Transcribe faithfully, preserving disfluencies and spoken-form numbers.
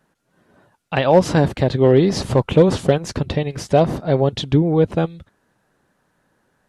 I also have categories for close friends containing stuff I want to do with them.